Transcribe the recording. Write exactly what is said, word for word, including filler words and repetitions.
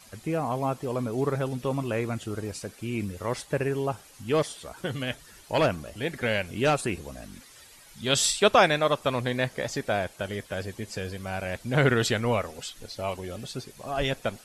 Äiti ja alati olemme urheilun tuoman leivän syrjässä kiinni rosterilla, jossa me olemme Lindgren ja Sihvonen. Jos jotain en odottanut, niin ehkä sitä, että liittäisit itseesi määreen nöyryys ja nuoruus, jossa alkujuonnossa ai että